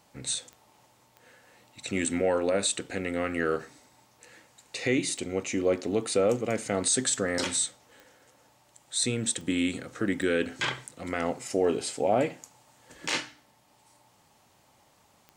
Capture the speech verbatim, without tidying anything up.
You can use more or less depending on your taste and what you like the looks of, but I found six strands seems to be a pretty good amount for this fly.